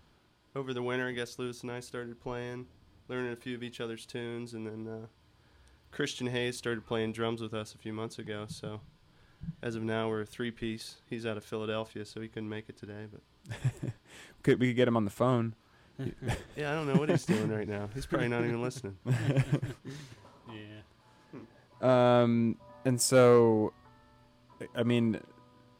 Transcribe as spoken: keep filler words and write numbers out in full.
Over the winter, I guess Lewis and I started playing, learning a few of each other's tunes, and then uh, Christian Hayes started playing drums with us a few months ago. So as of now, we're a three-piece. He's out of Philadelphia, so he couldn't make it today. But could we could get him on the phone? Yeah, I don't know what he's doing right now. He's probably not even listening. Yeah. Um, and so, I mean,